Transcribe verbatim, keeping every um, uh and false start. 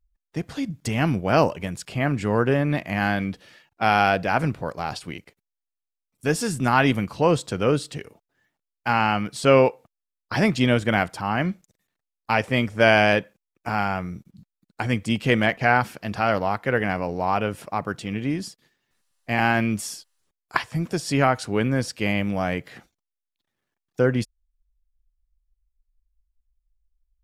they played damn well against Cam Jordan and uh, Davenport last week. This is not even close to those two. Um, so I think Geno's going to have time. I think that um, I think D K Metcalf and Tyler Lockett are going to have a lot of opportunities. And I think the Seahawks win this game like thirty